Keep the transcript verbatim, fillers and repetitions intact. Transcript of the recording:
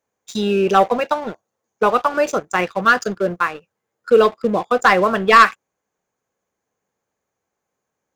ทีเราก็ไม่ต้องเราก็ต้องไม่สนใจเขามากจนเกินไปคือเราคือหมอเข้าใจว่ามันยาก